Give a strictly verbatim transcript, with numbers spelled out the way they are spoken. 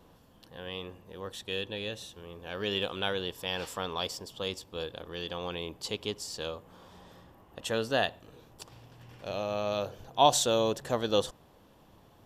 I mean, it works good, I guess. I mean, I really don't, I'm not really a fan of front license plates, but I really don't want any tickets, so I chose that. Uh, also, to cover those